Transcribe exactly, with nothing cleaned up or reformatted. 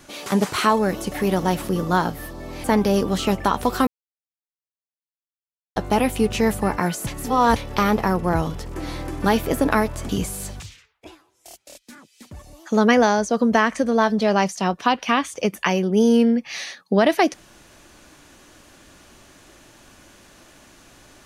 and the power to create a life we love. Sunday, we'll share thoughtful conversations about a better future for ourselves and our world. Life is an art piece. Hello, my loves. Welcome back to the Lavender Lifestyle Podcast. It's Eileen. What if I...